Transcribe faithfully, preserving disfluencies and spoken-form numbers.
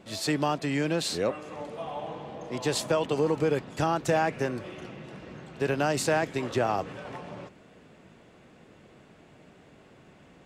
You see Motiejunas? Yep. He just felt a little bit of contact and did a nice acting job.